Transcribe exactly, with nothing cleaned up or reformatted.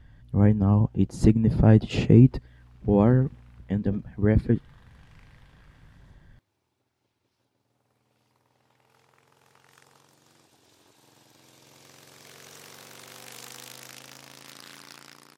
Right now, it signifies shade, water, and the refuge.